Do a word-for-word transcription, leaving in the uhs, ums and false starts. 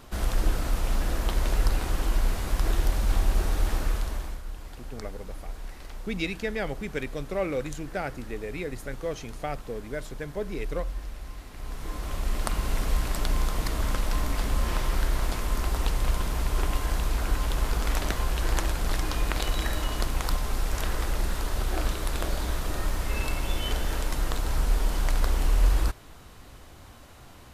Tutto un lavoro da fare. Quindi richiamiamo qui per il controllo risultati delle real instant coaching fatto diverso tempo addietro.